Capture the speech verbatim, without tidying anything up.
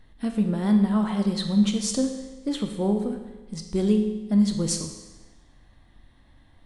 Every man now had his Winchester, his revolver, his billy, and his whistle.